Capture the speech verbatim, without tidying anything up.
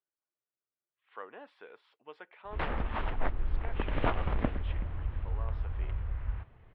Phronesis was a constant topic of discussion in ancient Greek philosophy.